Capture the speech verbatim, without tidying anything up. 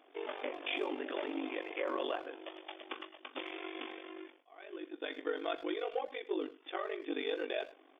and Jill Nicolini at Air eleven. All right, Lisa, thank you very much. Well, you know, more people are turning to the internet